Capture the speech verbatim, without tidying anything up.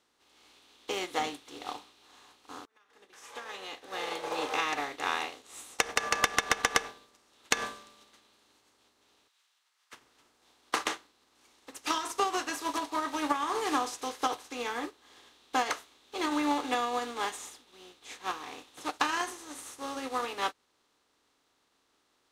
is ideal. Um, we're not going to be stirring it when we add our dyes. It's possible that this will go horribly wrong and I'll still felt the yarn, but you know, we won't know unless we try. So as this is slowly warming up,